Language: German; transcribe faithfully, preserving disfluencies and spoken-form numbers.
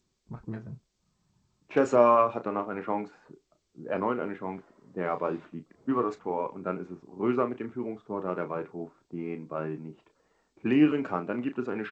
Macht mehr Sinn. Cesar hat danach eine Chance, erneut eine Chance. Der Ball fliegt über das Tor und dann ist es Röser mit dem Führungstor, da der Waldhof den Ball nicht klären kann. Dann gibt es eine